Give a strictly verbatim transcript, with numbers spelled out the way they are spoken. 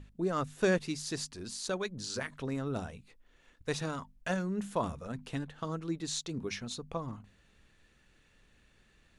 We are thirty sisters so exactly alike that our own father cannot hardly distinguish us apart.